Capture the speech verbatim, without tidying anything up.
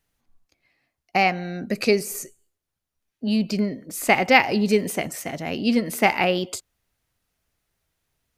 um, because you didn't set a date. You didn't set, set a date. You didn't set a